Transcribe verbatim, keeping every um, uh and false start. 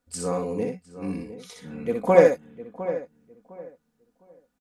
図案をね。うん。で、これ、これ、